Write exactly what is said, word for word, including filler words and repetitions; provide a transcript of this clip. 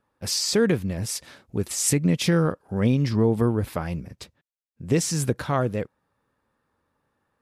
Assertiveness with signature Range Rover refinement. This is the car that